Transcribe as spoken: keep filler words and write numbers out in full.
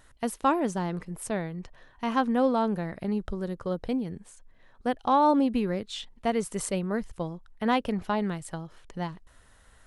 As far as I am concerned, I have no longer any political opinions. Let all me be rich, that is to say mirthful, and I confine myself to that.